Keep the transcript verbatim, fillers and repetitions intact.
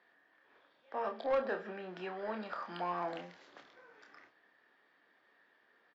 погода в мегионе хмао